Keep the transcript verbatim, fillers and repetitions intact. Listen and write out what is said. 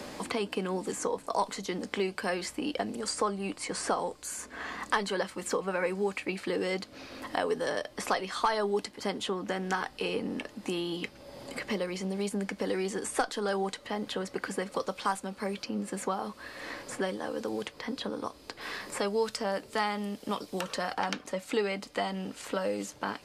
of taking all the sort of the oxygen, the glucose, the um, your solutes, your salts, and you're left with sort of a very watery fluid uh, with a slightly higher water potential than that in the capillaries. And the reason the capillaries are such a low water potential is because they've got the plasma proteins as well, so they lower the water potential a lot. So water then, not water, um, so fluid then flows back